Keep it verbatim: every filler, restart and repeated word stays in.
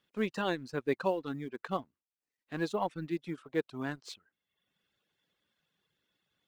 Three times have they called on you to come, and as often did you forget to answer.